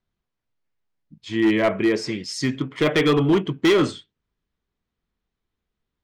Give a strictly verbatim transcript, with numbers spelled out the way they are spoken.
de abrir assim. Se tu estiver pegando muito peso,